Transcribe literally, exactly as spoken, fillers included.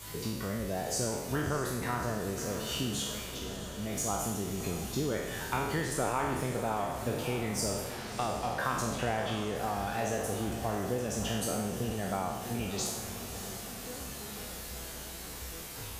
deeper into that. So repurposing content is a huge strategy. It makes a lot of sense if you can do it. I'm curious about how you think about the cadence of, of, of content strategy uh, as that's a huge part of your business in terms of I mean, thinking about, we need just